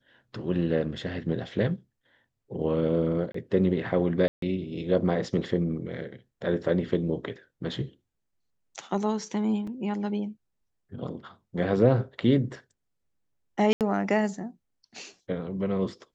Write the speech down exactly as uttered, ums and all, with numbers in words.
تقول مشاهد من الافلام، والتاني بيحاول بقى ايه يجمع اسم الفيلم، آه، اتقالت في أنهي فيلم وكده. ماشي. خلاص تمام، يلا بينا. يلا جاهزة أكيد. ايوه جاهزة. آه، ربنا يستر.